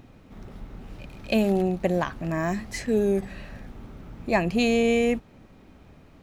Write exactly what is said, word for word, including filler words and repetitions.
เองเป็นหลักนะคืออย่างที่